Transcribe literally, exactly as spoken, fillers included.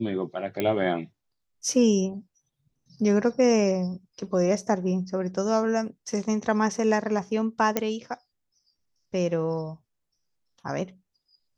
conmigo para que la vean. Sí, yo creo que, que podría estar bien. Sobre todo habla, se centra más en la relación padre-hija, pero a ver.